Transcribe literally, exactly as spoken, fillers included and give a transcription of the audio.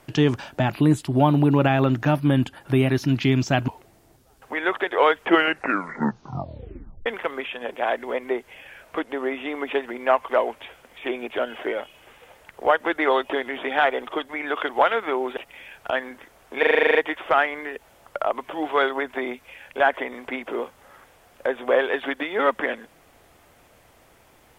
by at least one Windward Island government, the Edison James said. We looked at alternatives. The commission had had when they put the regime which has been knocked out, saying it's unfair. What were the alternatives they had, and could we look at one of those and let it find uh, approval with the Latin people as well as with the European?